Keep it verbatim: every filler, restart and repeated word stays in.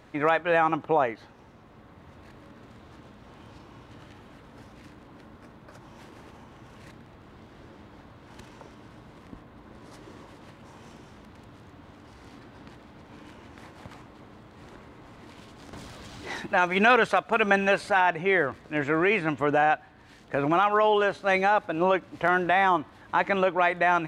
right down in place. Now, if you notice, I put them in this side here. There's a reason for that, because when I roll this thing up and look, turn down, I can look right down